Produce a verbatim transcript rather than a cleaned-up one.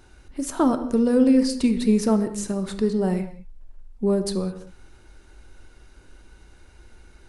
His heart the lowliest duties on itself did lay. Wordsworth.